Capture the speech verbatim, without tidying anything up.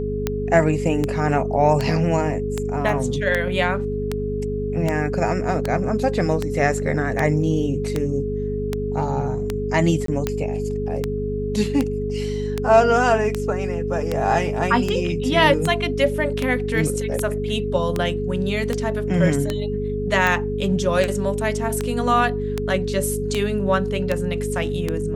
everything kind of all at once. Um, That's true. Yeah. Yeah, because I'm, I'm I'm such a multitasker, and I, I need to uh, I need to multitask. I, I don't know how to explain it, but yeah, I I, I need think, to. Yeah, it's like a different characteristics of people. Like when you're the type of person mm-hmm. that enjoys multitasking a lot, like just doing one thing doesn't excite you as much.